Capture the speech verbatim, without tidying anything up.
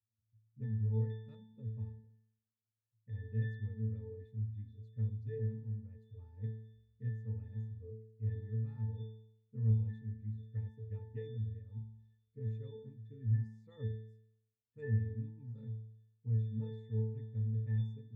the glory of the Father. And that's where the revelation of Jesus comes in, and that's why it's the last book in your Bible, the revelation of Jesus Christ that God gave unto him to show unto his servants things uh, which must shortly come to pass.